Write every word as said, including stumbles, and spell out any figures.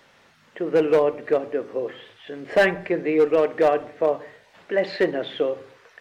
to the Lord God of hosts, and thanking thee, O Lord God, for blessing us so